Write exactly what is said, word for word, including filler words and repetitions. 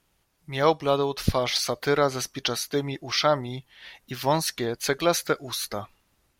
"Miał bladą twarz satyra ze spiczastymi uszami i wąskie, ceglaste usta."